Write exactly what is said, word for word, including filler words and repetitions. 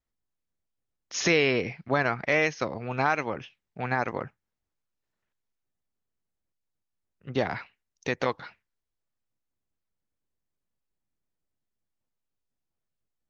Sí, bueno, eso, un árbol, un árbol. Ya, te toca.